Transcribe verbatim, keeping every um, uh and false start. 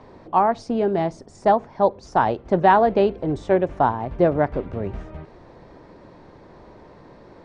R C M S self-help site to validate and certify their record brief.